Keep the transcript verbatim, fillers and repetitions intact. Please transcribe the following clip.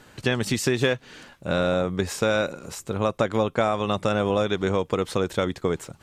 Myslíš si, že by se strhla tak velká vlna té nevole, kdyby ho podepsali třeba Vítkovice?